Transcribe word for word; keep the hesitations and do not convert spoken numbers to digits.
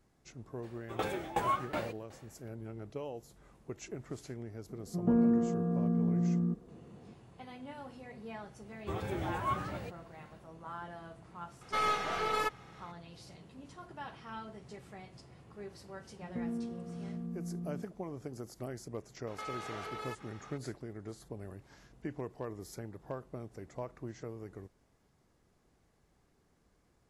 Programs for adolescents and young adults, which interestingly has been a somewhat underserved population. And I know here at Yale it's a very collaborative program with a lot of cross-disciplinary pollination. Can you talk about how the different groups work together as teams here? It's, I think one of the things that's nice about the Child Study Center is because we're intrinsically interdisciplinary. People are part of the same department, they talk to each other, they go to